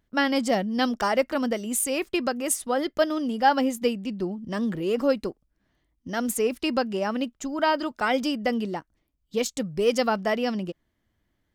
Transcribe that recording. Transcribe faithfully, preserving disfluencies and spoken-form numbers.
Manager ನಮ್ ಕಾರ್ಯಕ್ರಮದಲ್ಲಿ safety ಬಗ್ಗೆ ಸ್ವಲ್ಪನೂ ನಿಗಾ ವಹಿಸ್ದೇ ಇದ್ದಿದ್ದು ನಂಗ್ ರೇಗ್ಹೋಯ್ತು. ನಮ್ ಸೇಫ್ಟಿ ಬಗ್ಗೆ ಅವ್ನಿಗ್ ಚೂರಾದ್ರೂ ಕಾಳ್ಜಿ ಇದ್ದಂಗಿಲ್ಲ, ಎಷ್ಟ್ ಬೇಜವಾಬ್ದಾರಿ ಅವ್ನಿಗೆ!